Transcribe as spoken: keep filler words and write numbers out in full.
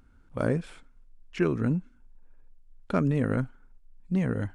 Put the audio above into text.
Wife, children, come nearer, nearer.